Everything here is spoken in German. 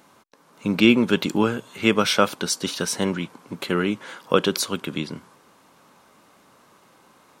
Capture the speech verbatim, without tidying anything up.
Hingegen wird die Urheberschaft des Dichters Henry Carey heute zurückgewiesen.